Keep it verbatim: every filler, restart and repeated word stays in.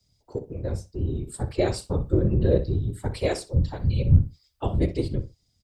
gucken, dass die Verkehrsverbünde, die Verkehrsunternehmen auch wirklich eine